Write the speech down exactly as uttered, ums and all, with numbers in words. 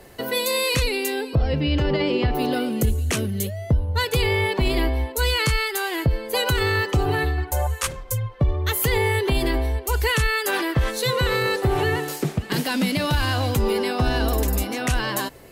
Feel, boy, if you know that I feel lonely, lonely. But yeah, me that, boy, I know that. Say my kuma, I say me that, what kind of that? She my kuma, I'm coming away.